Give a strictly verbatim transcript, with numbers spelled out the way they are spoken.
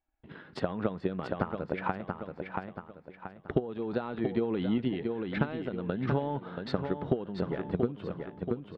墙上写满大大的拆，大大的拆，大大的拆。破旧家具丢了一地，拆散的门窗像是破洞的眼睛跟嘴，眼睛跟嘴。